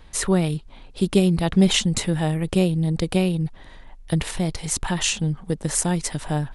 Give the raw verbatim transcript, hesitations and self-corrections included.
sway, he gained admission to her again and again, and fed his passion with the sight of her.